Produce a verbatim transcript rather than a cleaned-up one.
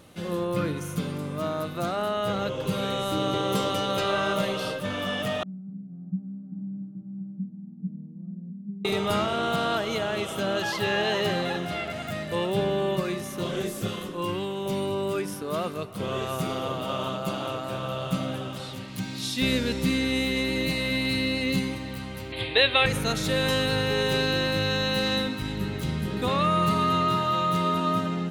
Oy so avakaish Imaya is Hashem Oy so Oy so avakaish Shivti Bevais Hashem